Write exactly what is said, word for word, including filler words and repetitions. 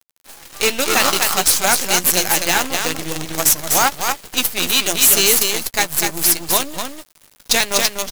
Et l'autre a décrit choix que Denzel Adam, le numéro trois cent trois, qui finit donc seize quatre zéro secondes. Janos